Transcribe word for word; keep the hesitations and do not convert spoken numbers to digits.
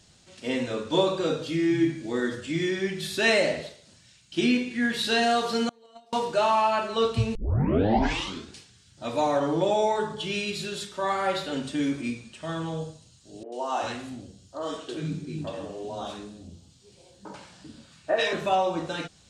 In the book of Jude, where Jude says, keep yourselves in the love of God, looking of our Lord Jesus Christ unto eternal life. Unto eternal life. Heavenly Father, we thank you